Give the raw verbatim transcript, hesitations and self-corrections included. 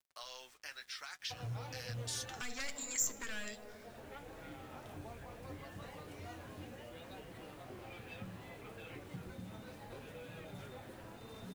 А я и не собираюсь.